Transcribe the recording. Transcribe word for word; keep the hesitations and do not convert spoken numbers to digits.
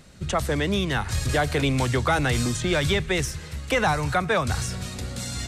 lucha femenina, Jacqueline Moyocana y Lucía Yepes quedaron campeonas.